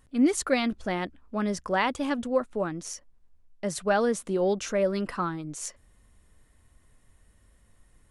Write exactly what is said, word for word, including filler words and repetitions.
In this grand plant, one is glad to have dwarf ones, as well as the old trailing kinds.